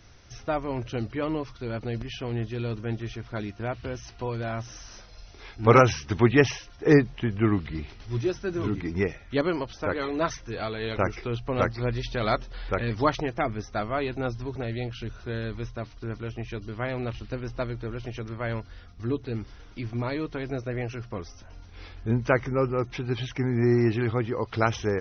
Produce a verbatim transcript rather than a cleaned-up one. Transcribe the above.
Stawą czempionów, która w najbliższą niedzielę odbędzie się w hali Trapez po raz... Po raz dwudziesty drugi. Dwudziesty drugi. Nie. Ja bym obstawiał tak. nasty, ale jak tak. już to już ponad tak. dwadzieścia lat. Tak. E, właśnie ta wystawa, jedna z dwóch największych e, wystaw, które w Lesznie się odbywają, znaczy te wystawy, które w Lesznie się odbywają w lutym i w maju, to jedna z największych w Polsce. Tak, no, no przede wszystkim jeżeli chodzi o klasę